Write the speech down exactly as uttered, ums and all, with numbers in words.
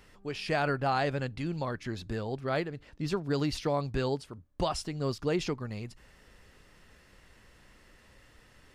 with Shatter Dive and a Dune Marchers build, right? I mean, these are really strong builds for busting those glacial grenades.